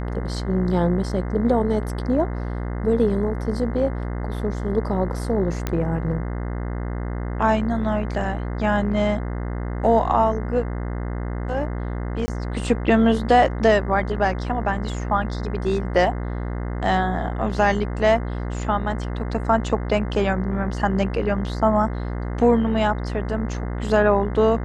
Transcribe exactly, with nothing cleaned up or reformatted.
ışığın gelme şekli bile onu etkiliyor. Böyle yanıltıcı bir kusursuzluk algısı oluştu yani. Aynen öyle. Yani o algı biz küçüklüğümüzde de vardır belki ama bence şu anki gibi değildi. Ee, özellikle şu an ben TikTok'ta falan çok denk geliyorum. Bilmiyorum sen denk geliyor musun ama burnumu yaptırdım. Çok güzel oldu.